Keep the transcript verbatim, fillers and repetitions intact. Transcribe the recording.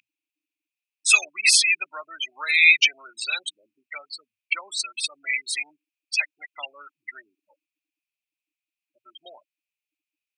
So we see the brothers' rage and resentment because of Joseph's amazing Technicolor dream. But there's more.